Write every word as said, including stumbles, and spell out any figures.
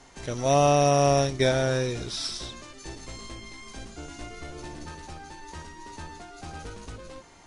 Come on, guys.